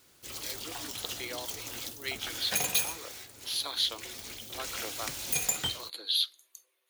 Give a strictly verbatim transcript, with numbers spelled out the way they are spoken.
Beyond the regions of Tara, Sasson, Bagrava, and others.